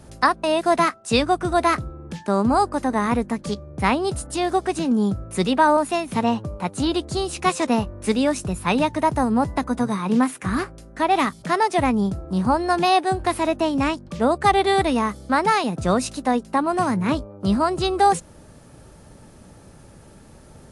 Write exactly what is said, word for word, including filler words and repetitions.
あ、英語だ、中国語だ、と思うことがあるとき、在日中国人に釣り場を汚染され、立ち入り禁止箇所で釣りをして最悪だと思ったことがありますか？彼ら、彼女らに日本の明文化されていないローカルルールやマナーや常識といったものはない。日本人同士